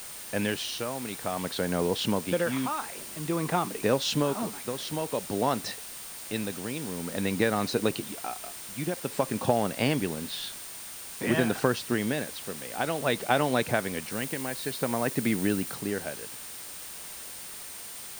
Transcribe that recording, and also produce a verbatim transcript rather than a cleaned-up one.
And there's so many comics I know, they'll smoke that a huge, are high and doing comedy. They'll smoke oh they'll smoke a blunt in the green room and then get on set. Like, uh, you'd have to fucking call an ambulance yeah. within the first three minutes for me. I don't like I don't like having a drink in my system. I like to be really clear-headed.